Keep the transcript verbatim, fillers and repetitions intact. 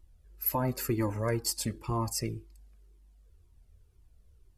Fight for your right to party.